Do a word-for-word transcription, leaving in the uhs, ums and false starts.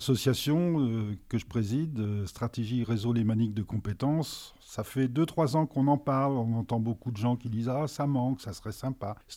L'association euh, que je préside, euh, Stratégie Réseau Lémanique de Compétences, ça fait deux trois ans qu'on en parle. On entend beaucoup de gens qui disent « Ah, ça manque, ça serait sympa ».